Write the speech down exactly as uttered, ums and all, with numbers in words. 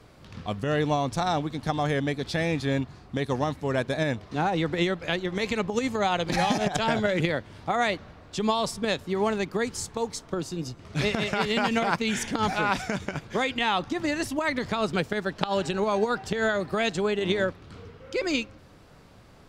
a very long time, we can come out here and make a change and make a run for it at the end. Nah, you're, you're, you're making a believer out of me all that time right here. All right, Jamal Smith, you're one of the great spokespersons in, in, in the Northeast Conference. Right now, give me, this is Wagner College, my favorite college in the world. I worked here, I graduated here. Give me,